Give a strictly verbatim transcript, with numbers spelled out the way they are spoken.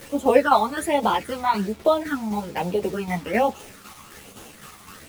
또 저희가 어느새 마지막 육 번 항목 남겨두고 있는데요.